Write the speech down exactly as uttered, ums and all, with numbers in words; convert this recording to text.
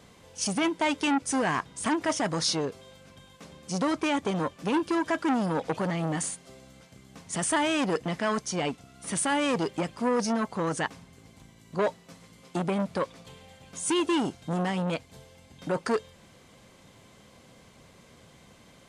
自然体験ツアー参加者募集。児童手当の現況確認を行います。ササエール中落合ササエール薬王子の講座。ご、イベント シーディーに 枚目。ろく